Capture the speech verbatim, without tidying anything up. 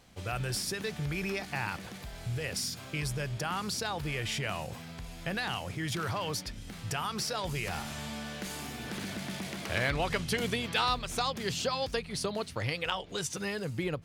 on the Civic Media app. This is the Dom Salvia Show. And now, here's your host, Dom Salvia. And welcome to the Dom Salvia Show. Thank you so much for hanging out, listening, and being a